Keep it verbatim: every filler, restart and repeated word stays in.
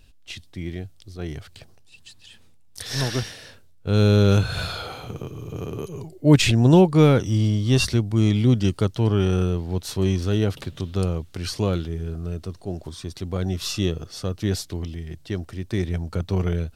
четыре заявки. Много. Очень много, и если бы люди, которые вот свои заявки туда прислали на этот конкурс, если бы они все соответствовали тем критериям, которые